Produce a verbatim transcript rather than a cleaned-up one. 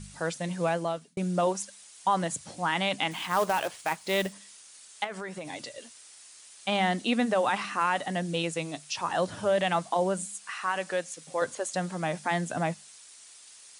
person who I loved the most on this planet and how that affected everything I did. And even though I had an amazing childhood and I've always had a good support system from my friends and my